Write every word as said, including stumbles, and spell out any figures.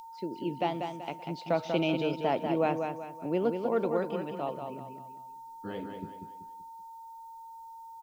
to events at construction angels dot U S. And we look forward to working with all of you. Great.